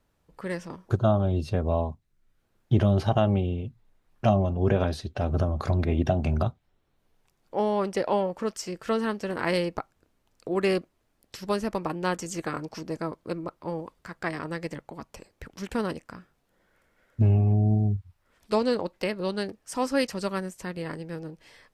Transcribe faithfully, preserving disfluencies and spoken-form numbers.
그래서. 그 다음에 이제 막 이런 사람이랑은 오래 갈 수 있다. 그 다음에 그런 게 이 단계인가? 어, 이제, 어, 그렇지. 그런 사람들은 아예 마- 오래 두 번, 세 번 만나지지가 않고 내가 웬만, 어, 가까이 안 하게 될 것 같아. 벼- 불편하니까. 음, 너는 어때? 너는 서서히 젖어가는 스타일이야? 아니면은